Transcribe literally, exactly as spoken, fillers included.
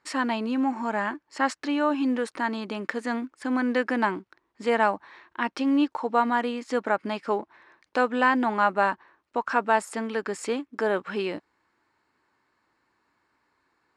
सानायनि महरा शास्त्रीय हिन्दुस्तानी देंखोजों सोमोन्दो गोनां, जेराव आथिंनि खबामारि जोब्राबनायखौ तबला नङाबा पखाबाजजों लोगोसे गोरोबहोयो।